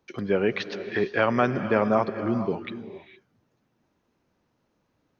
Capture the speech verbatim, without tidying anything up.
Unverricht et Hermann Bernhard Lundborg.